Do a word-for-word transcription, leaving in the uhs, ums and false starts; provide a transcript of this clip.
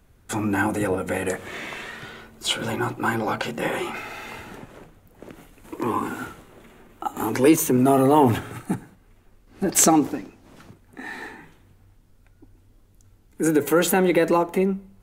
From now the elevator. It's really not my lucky day. Well, at least I'm not alone. That's something. Is it the first time you get locked in?